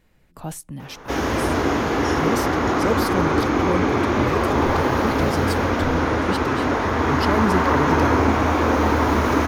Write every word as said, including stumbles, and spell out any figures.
Kostenersparnis. Selbst wenn die Traktoren und die Melkroboter nicht da sind, sind Traktoren wichtig. Entscheidend sind aber die Daten.